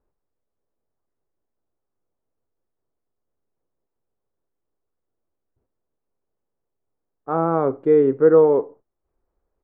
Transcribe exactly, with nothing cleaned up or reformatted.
Ah, ok, pero